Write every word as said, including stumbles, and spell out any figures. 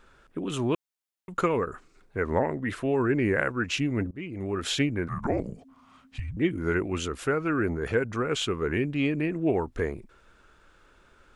It was a little of color, and long before any average human being would have seen it at all, he knew that it was a feather in the headdress of an Indian in war paint.